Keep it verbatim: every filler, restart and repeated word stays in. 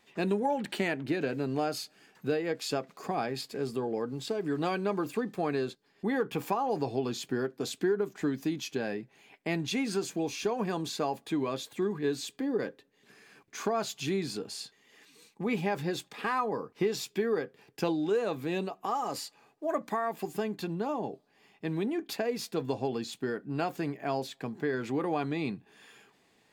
And the world can't get it unless they accept Christ as their Lord and Savior. Now, number three point is, we are to follow the Holy Spirit, the Spirit of truth, each day, and Jesus will show himself to us through his Spirit. Trust Jesus. We have his power, his Spirit, to live in us. What a powerful thing to know. And when you taste of the Holy Spirit, nothing else compares. What do I mean?